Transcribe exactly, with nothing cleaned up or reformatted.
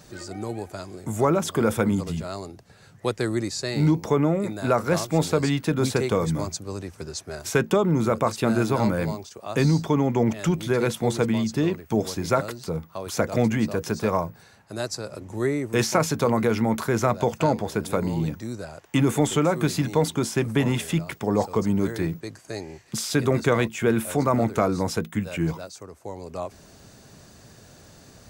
Voilà ce que la famille dit. Nous prenons la responsabilité de cet homme. Cet homme nous appartient désormais, et nous prenons donc toutes les responsabilités pour ses actes, sa conduite, et cetera. Et ça, c'est un engagement très important pour cette famille. Ils ne font cela que s'ils pensent que c'est bénéfique pour leur communauté. C'est donc un rituel fondamental dans cette culture.